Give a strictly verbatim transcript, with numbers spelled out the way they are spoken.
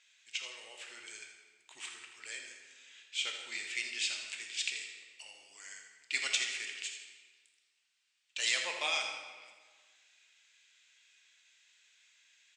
med tolv år flyttede, kunne flytte på landet, så kunne jeg finde det samme fællesskab, og øh, det var tilfældet. Da jeg var barn,